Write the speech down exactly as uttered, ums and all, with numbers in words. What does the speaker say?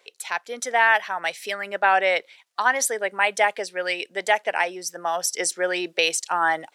tapped into that? How am I feeling about it? Honestly, like my deck is really, the deck that I use the most is really based on